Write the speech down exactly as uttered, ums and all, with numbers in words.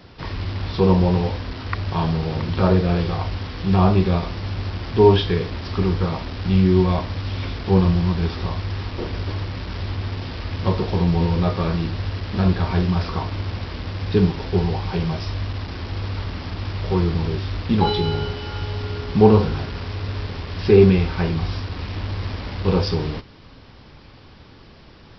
そのものをあの誰々が何がどうして作るか、理由はどんなものですか、あとこのものの中に何か入りますか、全部心は入ります。こういうものです。命のものじゃない、生命入ります。私は